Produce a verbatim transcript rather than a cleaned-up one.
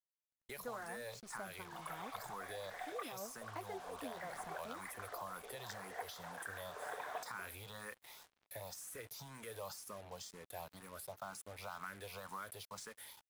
یه خورده تغییر میکنه، یه خورده حس نو بودن بالا میتونه کاراکتر جدید باشه، میتونه تغییر ستینگ داستان باشه، تغییر مثلا فرض کن روند روایتش باشه.